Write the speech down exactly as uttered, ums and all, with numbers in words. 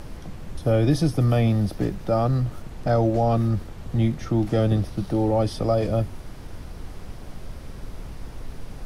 So this is the mains bit done. L one neutral going into the door isolator.